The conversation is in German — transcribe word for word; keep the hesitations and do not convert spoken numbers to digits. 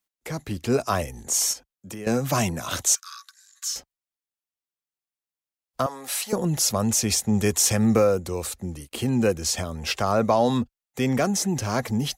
Kapitel eins Der Weihnachtsabend. Am vierundzwanzigsten Dezember durften die Kinder des Herrn Stahlbaum den ganzen Tag nicht